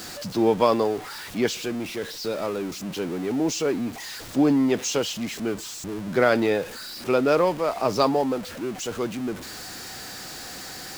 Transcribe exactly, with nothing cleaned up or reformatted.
tytułowaną Jeszcze mi się chce, ale już niczego nie muszę i płynnie przeszliśmy w granie plenerowe, a za moment przechodzimy